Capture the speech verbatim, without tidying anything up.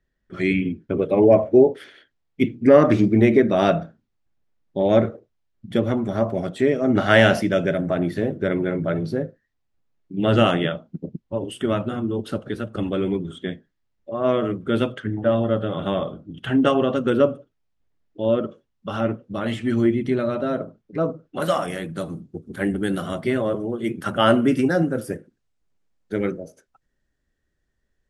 भाई मैं बताऊँ आपको, इतना भीगने के बाद, और जब हम वहां पहुंचे और नहाया सीधा गर्म पानी से, गर्म गर्म पानी से, मजा आ गया। और उसके बाद ना हम लोग सबके सब कंबलों में घुस गए, और गजब ठंडा हो रहा था, हाँ ठंडा हो रहा था गजब। और बाहर बारिश भी हो रही थी लगातार, मतलब मजा आ गया एकदम ठंड में नहा के। और वो एक थकान भी थी ना अंदर से, जबरदस्त।